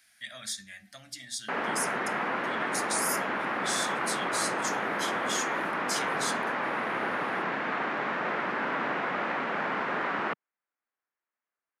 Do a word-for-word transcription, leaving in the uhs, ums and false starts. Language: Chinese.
第二十年，登进士第三甲第六十四名，仕至四川体学前手。